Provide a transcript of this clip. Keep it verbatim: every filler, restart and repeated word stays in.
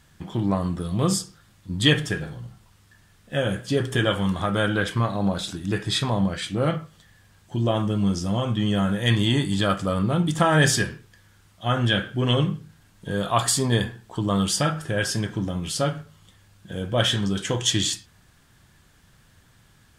kullandığımız cep telefonu. Evet, cep telefonu haberleşme amaçlı, iletişim amaçlı kullandığımız zaman dünyanın en iyi icatlarından bir tanesi. Ancak bunun e, aksini kullanırsak, tersini kullanırsak e, başımıza çok çeşitli